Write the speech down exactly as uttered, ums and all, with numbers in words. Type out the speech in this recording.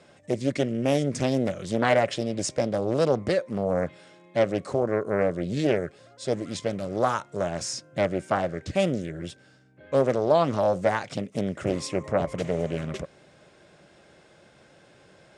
if you can maintain those, you might actually need to spend a little bit more every quarter or every year so that you spend a lot less every five or ten years. Over the long haul, that can increase your profitability on a